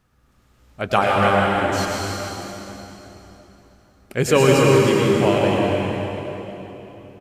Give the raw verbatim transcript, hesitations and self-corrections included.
A diorama. It's always a redeeming quality.